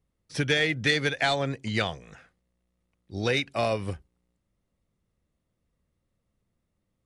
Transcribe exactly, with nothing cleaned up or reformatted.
Today, David Allen Young, late of